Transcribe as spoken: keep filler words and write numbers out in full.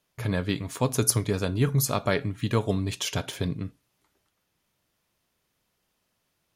kann er wegen Fortsetzung der Sanierungsarbeiten wiederum nicht stattfinden.